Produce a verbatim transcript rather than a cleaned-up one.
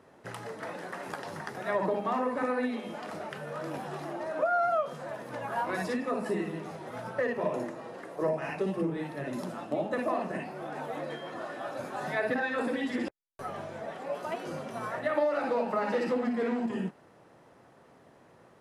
Andiamo con Mauro Carrarini, Francesco Azzini e poi Roberto Turrini da Monteforte. Ringraziamo i nostri amici. Andiamo ora con Francesco Michelluti.